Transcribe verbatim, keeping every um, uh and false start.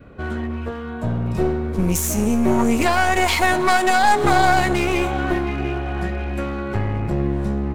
Misimu ya rehema na amani,